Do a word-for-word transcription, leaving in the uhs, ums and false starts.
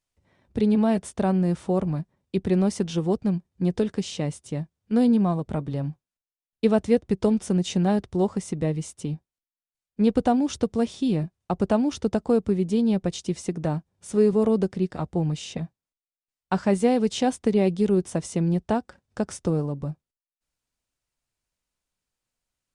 принимает странные формы и приносит животным не только счастье, но и немало проблем. И в ответ питомцы начинают плохо себя вести. Не потому, что плохие, а потому, что такое поведение почти всегда своего рода крик о помощи. А хозяева часто реагируют совсем не так, как стоило бы.